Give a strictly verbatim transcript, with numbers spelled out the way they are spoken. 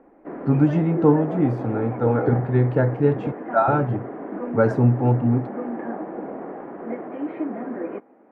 tudo gira em torno disso, né? Então eu creio que a criatividade vai ser um ponto muito